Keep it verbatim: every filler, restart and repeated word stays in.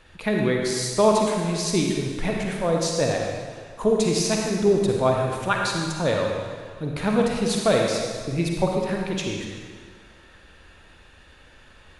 Kenwigs started from his seat with a petrified stare, caught his second daughter by her flaxen tail, and covered his face with his pocket handkerchief.